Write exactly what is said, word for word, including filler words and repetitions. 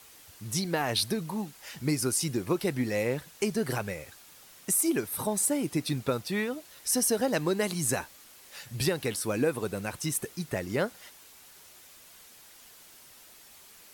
d'images, de goût, mais aussi de vocabulaire et de grammaire. Si le français était une peinture, ce serait la Mona Lisa. Bien qu'elle soit l'œuvre d'un artiste italien,